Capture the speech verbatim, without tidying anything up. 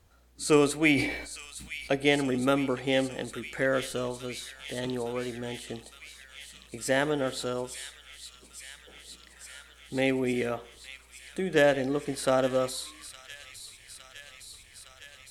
So as we again remember him and prepare ourselves, as Daniel already mentioned, examine ourselves, may we uh, do that and look inside of us